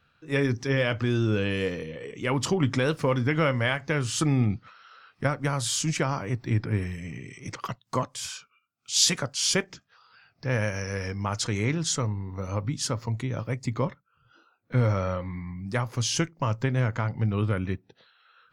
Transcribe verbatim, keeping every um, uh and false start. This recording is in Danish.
Jeg, det er blevet, øh, jeg er utrolig glad for det. Det kan jeg mærke. Der er sådan, jeg, jeg synes, jeg har et, et, øh, et ret godt, sikkert sæt. Der er materiale, som har vist sig at fungere rigtig godt. Øh, jeg har forsøgt mig den her gang med noget, der er lidt